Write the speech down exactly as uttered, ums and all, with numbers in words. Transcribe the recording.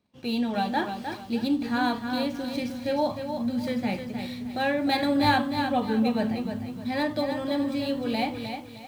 pen हो रहा था, लेकिन था आपके स्विचेस थे वो दूसरे साइड से, पर मैंने उन्हें आपने प्रॉब्लम भी बताई है ना, तो उन्होंने मुझे ये बोला है